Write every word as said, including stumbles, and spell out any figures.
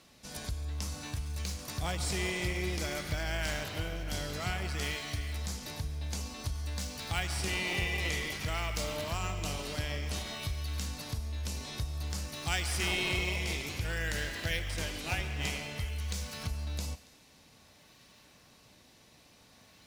I see the bad moon arising. I see trouble on the way. I see earthquakes and lightning.